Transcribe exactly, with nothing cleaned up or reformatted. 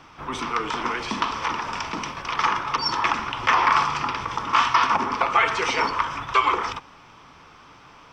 Questo però sicuramente. Давайте же!